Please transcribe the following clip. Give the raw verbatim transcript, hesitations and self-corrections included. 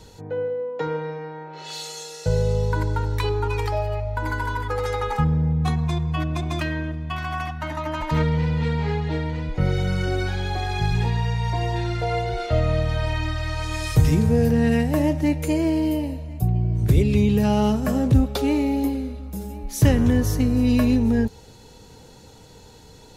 දිවරැදකේ වෙලිලා දුකේ සැනසීම